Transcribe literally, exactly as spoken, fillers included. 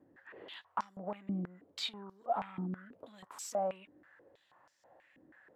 um, women to, um, let's say,